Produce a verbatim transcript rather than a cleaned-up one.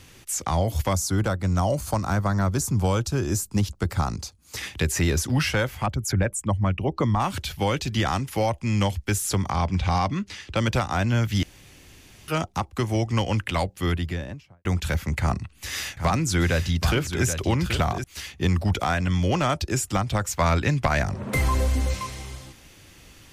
Auch was Söder genau von Aiwanger wissen wollte, ist nicht bekannt. Der C S U-Chef hatte zuletzt nochmal Druck gemacht, wollte die Antworten noch bis zum Abend haben, damit er eine wie abgewogene und glaubwürdige Entscheidung treffen kann. Wann Söder die Wann trifft, Söder ist die unklar. Trifft, ist In gut einem Monat ist Landtagswahl in Bayern.